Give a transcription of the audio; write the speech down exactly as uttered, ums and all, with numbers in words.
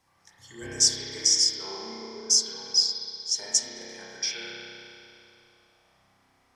He ran his fingers slowly over the stones, sensing their temperature.